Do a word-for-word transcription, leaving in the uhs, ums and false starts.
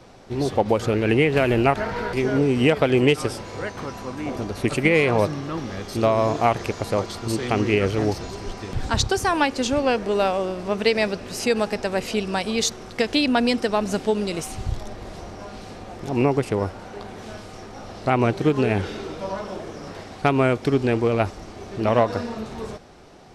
Ну, побольше на людей взяли, на... мы ехали месяц с Учрей, вот, до Арки поселка, там, где я живу. А что самое тяжелое было во время вот съемок этого фильма и какие моменты вам запомнились? Много чего. Самое трудное, самое трудное было дорога.